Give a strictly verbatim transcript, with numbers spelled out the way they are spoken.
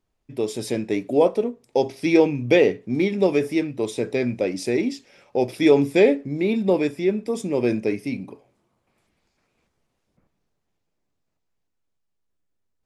sesenta y cuatro, opción B, mil novecientos setenta y seis, opción C, mil novecientos noventa y cinco.